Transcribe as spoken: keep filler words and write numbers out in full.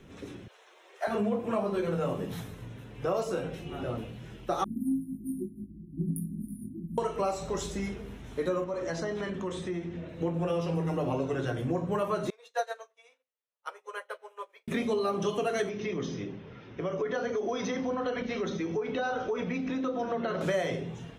এখন মোট মুনাফা তো এখানে দেওয়া হবে, দেওয়া আছে দেওয়া নেই। তা ক্লাস করছি, এটার উপরে অ্যাসাইনমেন্ট করছি, মোট মুনাফা সম্পর্কে আমরা ভালো করে জানি। মোট মুনাফা জিনিসটা যেন কি, আমি কোন একটা পণ্য বিক্রি করলাম, যত টাকায় বিক্রি করছি, এবার ওইটা থেকে ওই যেই পণ্যটা বিক্রি করছি ওইটার ওই বিক্রিত পণ্যটার ব্যয়